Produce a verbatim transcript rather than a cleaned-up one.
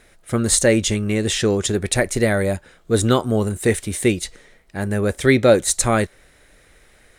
from the staging near the shore to the protected area was not more than fifty feet, and there were three boats tied.